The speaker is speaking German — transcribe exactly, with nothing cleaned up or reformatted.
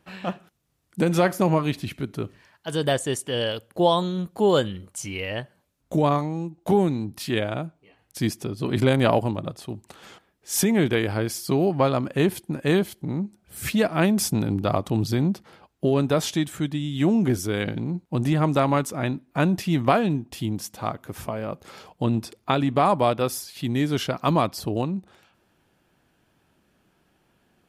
Dann sag's nochmal richtig, bitte. Also das ist äh, Guanggun-Jie. Guanggun-Jie. Ja. Siehst du, so, ich lerne ja auch immer dazu. Single Day heißt so, weil am elften elften vier Einsen im Datum sind und das steht für die Junggesellen und die haben damals einen Anti-Valentinstag gefeiert. Und Alibaba, das chinesische Amazon,